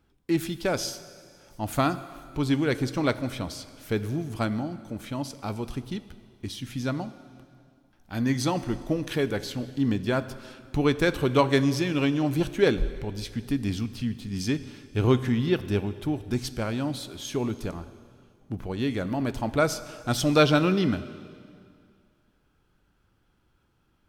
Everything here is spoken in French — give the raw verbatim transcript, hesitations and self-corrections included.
efficace. Enfin, posez-vous la question de la confiance. Faites-vous vraiment confiance à votre équipe et suffisamment ? Un exemple concret d'action immédiate pourrait être d'organiser une réunion virtuelle pour discuter des outils utilisés et recueillir des retours d'expérience sur le terrain. Vous pourriez également mettre en place un sondage anonyme.